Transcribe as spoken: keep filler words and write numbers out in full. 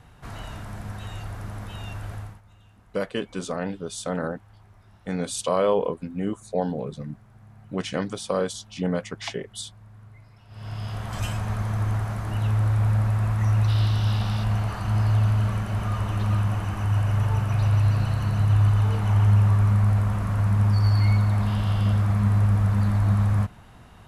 Beckett designed the center in the style of New Formalism, which emphasized geometric shapes.